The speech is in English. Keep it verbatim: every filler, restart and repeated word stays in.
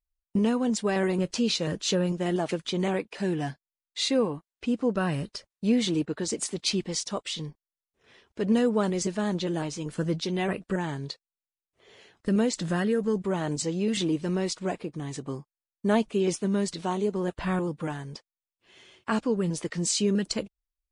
No one's wearing a t-shirt showing their love of generic cola. Sure, people buy it, usually because it's the cheapest option. But no one is evangelizing for the generic brand. The most valuable brands are usually the most recognizable. Nike is the most valuable apparel brand. Apple wins the consumer tech